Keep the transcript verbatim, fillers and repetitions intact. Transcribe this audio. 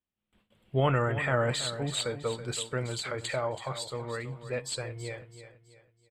Warner and Harris also built the Springers Hotel hostelry that same year.